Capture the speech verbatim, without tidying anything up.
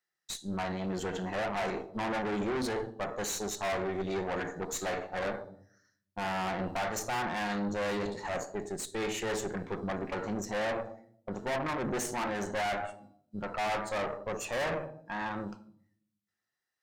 My name is written here. I no longer use it, but this is how usually what it looks like here uh, in Pakistan, and uh, it has it is spacious. You can put multiple things here. But the problem with this one is that the cards are put here, and